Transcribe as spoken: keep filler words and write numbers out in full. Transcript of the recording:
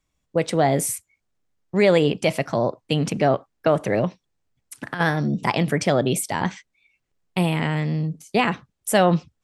which was really difficult thing to go, go through, um, that infertility stuff. And yeah, so